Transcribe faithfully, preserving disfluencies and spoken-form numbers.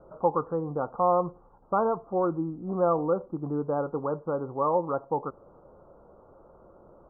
poker training dot com. Sign up for the email list. You can do that at the website as well, Rec Poker.